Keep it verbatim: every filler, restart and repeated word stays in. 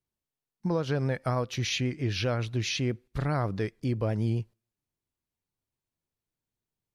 Блаженны алчущие и жаждущие правды, ибо они